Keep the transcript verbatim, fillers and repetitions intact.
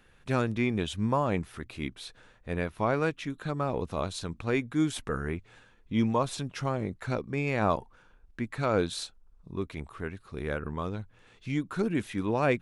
Undine is mine for keeps, and if I let you come out with us and play gooseberry, you mustn't try and cut me out, because," looking critically at her mother, "you could if you liked,